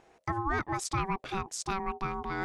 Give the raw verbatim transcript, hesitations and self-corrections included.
Of what must I repent? Stammered Danglars.